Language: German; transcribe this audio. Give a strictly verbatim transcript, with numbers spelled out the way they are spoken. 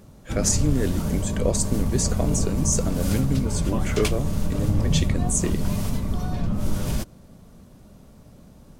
Racine liegt im Südosten Wisconsins an der Mündung des Rouge River in den Michigansee.